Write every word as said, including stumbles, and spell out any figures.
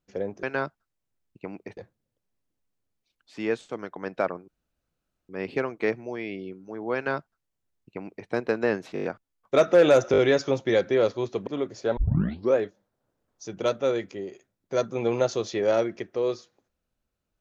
diferente. Buena, y que, este, sí, eso me comentaron. Me dijeron que es muy, muy buena y que está en tendencia. Trata de las teorías conspirativas, justo, por lo que se llama Life. Se trata de que tratan de una sociedad que todos